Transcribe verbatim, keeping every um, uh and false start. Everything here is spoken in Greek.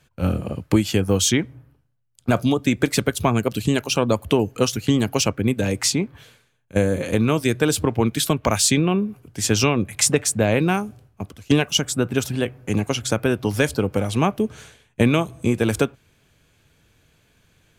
που είχε δώσει. Να πούμε ότι υπήρξε παίκτης Παναθηναϊκού από το χίλια εννιακόσια σαράντα οκτώ έως το χίλια εννιακόσια πενήντα έξι, ενώ διετέλεσε προπονητής των Πρασίνων τη σεζόν εξήντα εξήντα ένα, από το χίλια εννιακόσια εξήντα τρία στο χίλια εννιακόσια εξήντα πέντε το δεύτερο πέρασμά του, ενώ η τελευταία